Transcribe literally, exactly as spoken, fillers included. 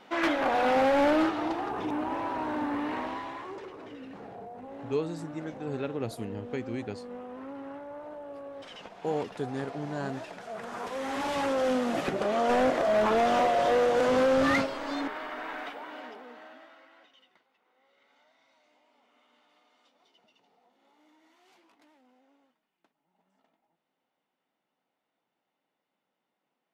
doce centímetros de largo las uñas, ok, te ubicas. O tener una...